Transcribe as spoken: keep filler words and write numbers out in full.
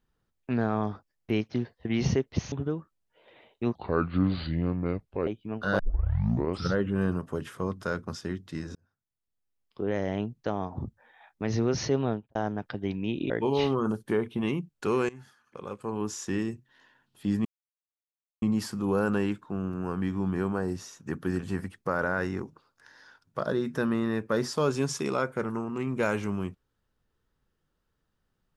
Não, peito, bíceps, surdo e o Cardiozinho, né, pai? pai que não Ah, pode. Nossa, cardio, né? Não pode faltar, com certeza. É, então. Mas e você, mano? Tá na academia? Pô, mano, pior que nem tô, hein? Falar pra você. Fiz no início do ano aí com um amigo meu, mas depois ele teve que parar e eu parei também, né? Pra ir sozinho, sei lá, cara, eu não, não engajo muito.